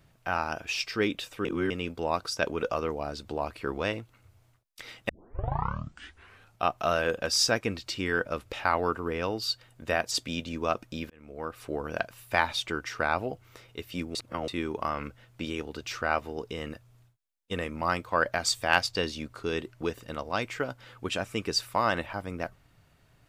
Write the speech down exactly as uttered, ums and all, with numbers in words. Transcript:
uh, straight through any blocks that would otherwise block your way. And uh, a, a second tier of powered rails that speed you up even more for that faster travel. If you want to um, be able to travel in in a minecart as fast as you could with an elytra, which I think is fine, and having that